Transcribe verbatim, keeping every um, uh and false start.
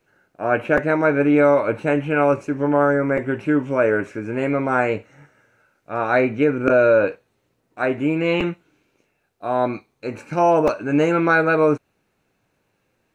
Uh, check out my video, attention all Super Mario Maker two players, because the name of my, uh, I give the I D name, um, it's called, the name of my level